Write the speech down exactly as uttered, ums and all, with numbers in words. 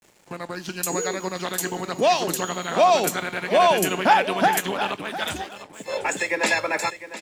Celebration, you know, we gotta go and try to keep up with the whoa, whoa, whoa, hey, hey. I stick in the lab and I can't.